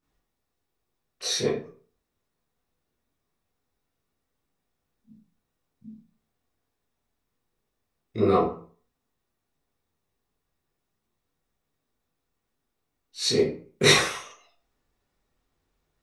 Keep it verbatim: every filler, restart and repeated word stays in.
Sí, no, sí.